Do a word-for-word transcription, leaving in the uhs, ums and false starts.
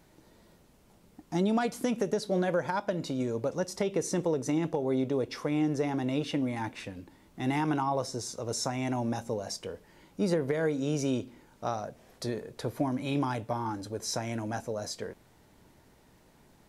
And you might think that this will never happen to you, but let's take a simple example where you do a transamination reaction, an aminolysis of a cyanomethyl ester. These are very easy uh, to, to form amide bonds with cyanomethyl ester.